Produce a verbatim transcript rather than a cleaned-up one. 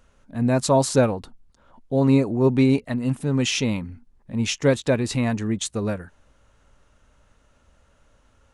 And that's all settled. Only it will be an infamous shame. And he stretched out his hand to reach the letter.